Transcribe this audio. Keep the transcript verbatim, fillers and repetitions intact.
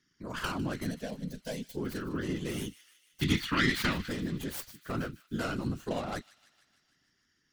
you know, how am I going to delve into data? Or is it really, did you throw yourself in and just kind of learn on the fly?